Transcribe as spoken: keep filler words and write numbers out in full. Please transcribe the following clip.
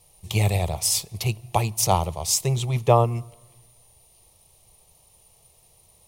get at us and take bites out of us, things we've done,